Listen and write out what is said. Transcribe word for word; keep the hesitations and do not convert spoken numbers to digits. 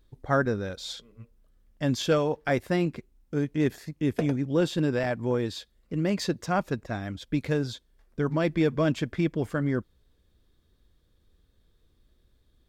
part of this. Mm-hmm. And so I think if if you listen to that voice, it makes it tough at times because there might be a bunch of people from your